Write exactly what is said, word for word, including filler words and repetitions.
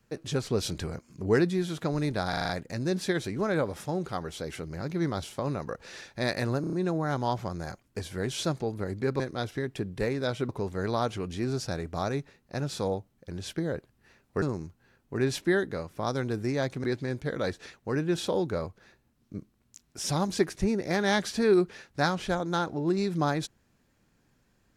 Just listen to it. Where did Jesus go when he died? And then seriously, you want to have a phone conversation with me? I'll give you my phone number and, and let me know where I'm off on that. It's very simple, very biblical. My spirit today, that's biblical, very logical. Jesus had a body and a soul and a spirit. Where, where did his spirit go? Father, unto thee I commit with me in paradise. Where did his soul go? Psalm sixteen and Acts two, thou shalt not leave my